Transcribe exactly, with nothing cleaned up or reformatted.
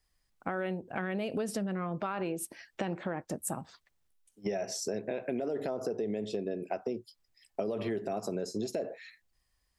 our, in, our innate wisdom in our own bodies then correct itself. Yes. And another concept they mentioned, and I think I would love to hear your thoughts on this, and just that